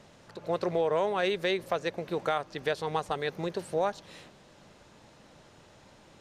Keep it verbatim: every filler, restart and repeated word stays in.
contra o Mourão, aí veio fazer com que o carro tivesse um amassamento muito forte.